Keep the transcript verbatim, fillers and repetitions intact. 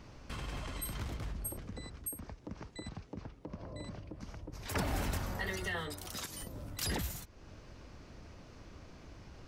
Enemy down.